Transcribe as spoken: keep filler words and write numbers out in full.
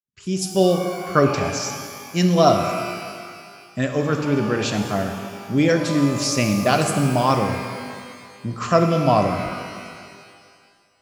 peaceful protest in love, and it overthrew the British Empire. We are to do the same. That is the model, incredible model